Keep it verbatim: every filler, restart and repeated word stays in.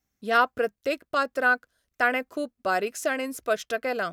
ह्या प्रत्येक पात्रांक ताणें खूब बारीकसाणेन स्पश्ट केलां.